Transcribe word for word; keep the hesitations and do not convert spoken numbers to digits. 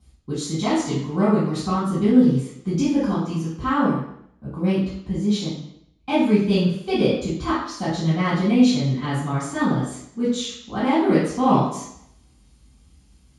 which suggested growing responsibilities, the difficulties of power, a great position. Everything fitted to touch such an imagination as Marcella's, which, whatever its faults,